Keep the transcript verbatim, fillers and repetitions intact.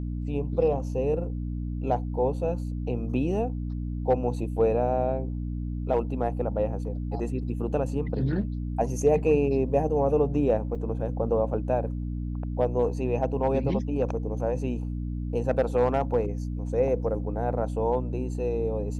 siempre hacer las cosas en vida como si fuera la última vez que las vayas a hacer. Es decir, disfrútala siempre. Uh-huh. Así sea que veas a tu mamá todos los días, pues tú no sabes cuándo va a faltar. Cuando, si ves a tu novia uh-huh. todos los días, pues tú no sabes si esa persona, pues, no sé, por alguna razón dice o decide